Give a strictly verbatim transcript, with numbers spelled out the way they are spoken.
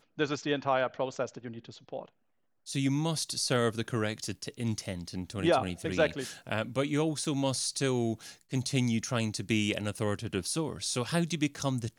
this is the entire process that you need to support. So you must serve the corrected intent in twenty twenty-three. Yeah, exactly. Uh, but you also must still continue trying to be an authoritative source. So how do you become the